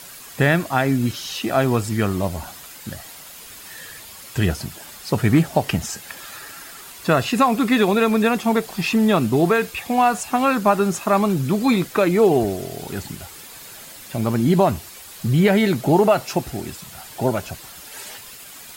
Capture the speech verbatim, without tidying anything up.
Damn, I wish I was your lover. 네, 들으셨습니다. 소피 B. 호킨스. 자, 시사 엉뚱 퀴즈. 오늘의 문제는 천구백구십 년 노벨 평화상을 받은 사람은 누구일까요? 였습니다. 정답은 이 번 미하일 고르바초프였습니다. 고르바초프.